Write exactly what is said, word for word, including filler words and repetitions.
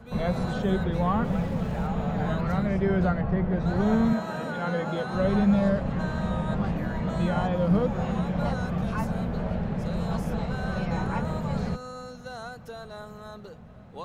That's the shape we want. And what I'm going to do is I'm going to take this balloon and I'm going to get right in there, the eye of the hook.